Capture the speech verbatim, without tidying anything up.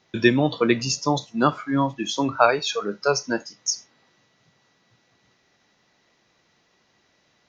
démontre l'existence d'une influence du songhai sur le tasnafit.